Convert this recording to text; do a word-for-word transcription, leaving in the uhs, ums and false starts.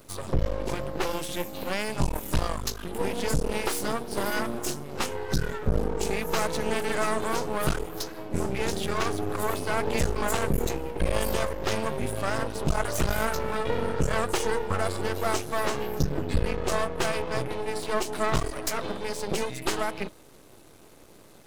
With the bullshit playing on my phone. We just need some time. Keep watching it, it all gon' run. You get yours, of course I get mine. And everything will be fine, it's by design. I'll trip, but I slip, I fall. Sleep all day, baby, miss your calls. Like I'm missing you, still I can